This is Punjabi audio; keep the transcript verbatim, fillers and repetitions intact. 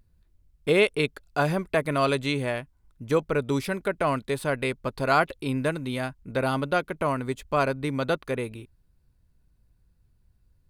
ਇਹ ਇੱਕ ਅਹਿਮ ਟੈਕਨੋਲੋਜੀ ਹੈ ਜੋ ਪ੍ਰਦੂਸ਼ਣ ਘਟਾਉਣ ਤੇ ਸਾਡੇ ਪਥਰਾਟ ਈਂਧਣ ਦੀਆਂ ਦਰਾਮਦਾਂ ਘਟਾਉਣ ਵਿੱਚ ਭਾਰਤ ਦੀ ਮਦਦ ਕਰੇਗੀ।